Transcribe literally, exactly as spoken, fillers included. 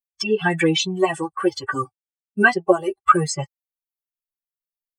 Dehydration level critical. Metabolic process.